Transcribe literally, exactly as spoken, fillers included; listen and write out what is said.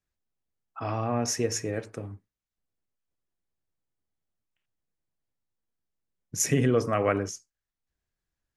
Ah, sí, es cierto. Sí, los nahuales.